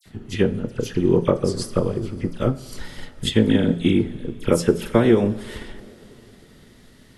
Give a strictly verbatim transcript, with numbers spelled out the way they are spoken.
ziemne, czyli łopata została już wbita w ziemię i prace trwają.